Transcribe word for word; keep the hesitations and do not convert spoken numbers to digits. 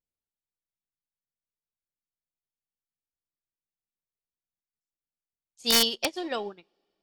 Sí, eso es lo único.